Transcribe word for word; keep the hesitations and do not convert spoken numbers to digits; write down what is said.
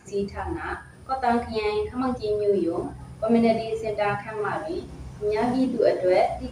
Sitana, Kotankian, Kamankin New York, Community Center Kamari, Nyagi to a duet,